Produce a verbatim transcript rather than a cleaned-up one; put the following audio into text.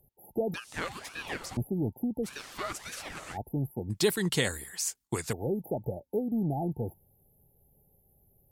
Options from different carriers with rates up to eighty-nine percent.